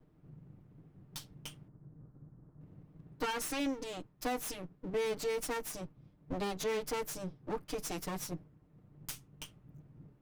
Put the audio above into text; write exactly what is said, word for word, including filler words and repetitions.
to a sendi tati be je tati nde joyi tati hokkete tati.